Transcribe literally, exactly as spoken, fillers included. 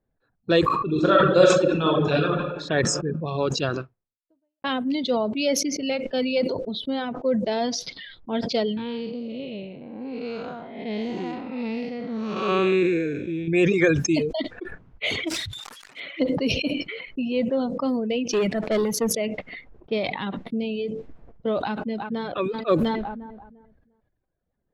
Like दूसरा dust कितना होता है ना साइड्स पे बहुत ज्यादा। आपने जॉब ही ऐसी सिलेक्ट करी है तो उसमें आपको डस्ट और चलना मेरी गलती है। तो ये, ये तो आपका होना ही चाहिए था पहले से सेट कि आपने ये आपने अपना अब, अपना, अब, अपना, अपना